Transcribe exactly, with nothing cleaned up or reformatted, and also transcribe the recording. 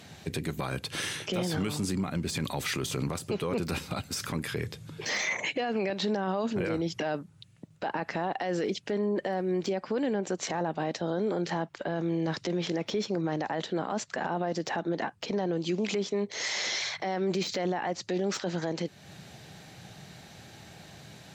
Gewalt. Genau. Das müssen Sie mal ein bisschen aufschlüsseln. Was bedeutet das alles konkret? Ja, das ist ein ganz schöner Haufen, ja. den ich da beacker. Also ich bin ähm, Diakonin und Sozialarbeiterin und habe, ähm, nachdem ich in der Kirchengemeinde Altona Ost gearbeitet habe, mit Kindern und Jugendlichen ähm, die Stelle als Bildungsreferentin